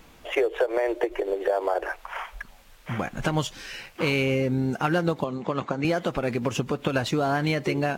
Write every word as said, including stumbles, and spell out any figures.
ansiosamente que me llamaran. Bueno, estamos eh, hablando con, con los candidatos para que por supuesto la ciudadanía tenga